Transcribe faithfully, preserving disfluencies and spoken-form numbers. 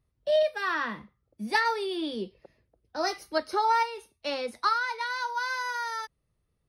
Eva, Zoe, Alex for toys is on our way!